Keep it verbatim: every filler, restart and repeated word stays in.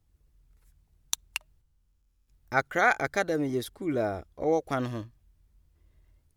Accra Academy yɛ school a ɔwɔ kwan ho.